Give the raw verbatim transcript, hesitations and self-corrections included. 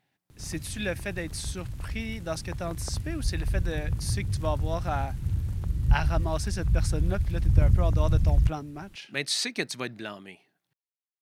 C'est-tu le fait d'être surpris dans ce que tu as anticipé ou c'est le fait de tu sais que tu vas avoir à, à ramasser cette personne-là puis là, tu es un peu en dehors de ton plan de match? Bien, tu sais que tu vas être blâmé.